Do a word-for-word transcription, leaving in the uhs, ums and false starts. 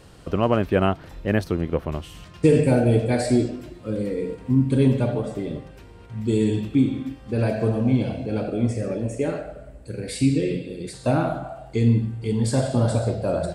Patronal Valenciana en estos micrófonos. Cerca de casi eh, un treinta por ciento del P I B de la economía de la provincia de Valencia reside, está en, en esas zonas afectadas.